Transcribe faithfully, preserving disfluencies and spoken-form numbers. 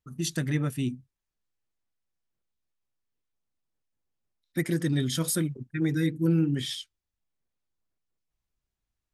مفيش تجربة فيه. فكرة إن الشخص اللي قدامي ده يكون مش